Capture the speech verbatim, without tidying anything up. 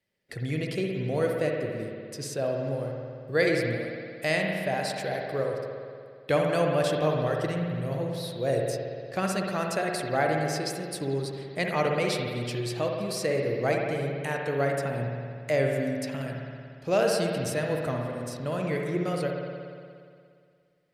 Communicate more effectively to sell more, raise more, and fast-track growth. Don't know much about marketing? No sweat. Constant Contact's writing assistant tools and automation features help you say the right thing at the right time, every time. Plus, you can send with confidence, knowing your emails are